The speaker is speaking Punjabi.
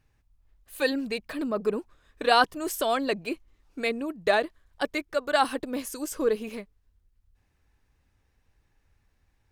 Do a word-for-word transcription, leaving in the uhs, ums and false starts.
ਫ਼ਿਲਮ ਦੇਖਣ ਮਗਰੋਂ ਰਾਤ ਨੂੰ ਸੌਣ ਲੱਗੇ ਮੈਨੂੰ ਡਰ ਅਤੇ ਘਬਰਾਹਟ ਮਹਿਸੂਸ ਹੋ ਰਹੀ ਹੈ।